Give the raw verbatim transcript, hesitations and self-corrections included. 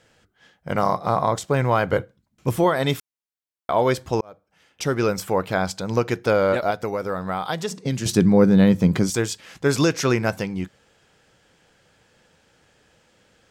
And I'll, I'll explain why. But before any, I always pull up turbulence forecast and look at the yep. at the weather on route. I'm just interested more than anything because there's there's literally nothing you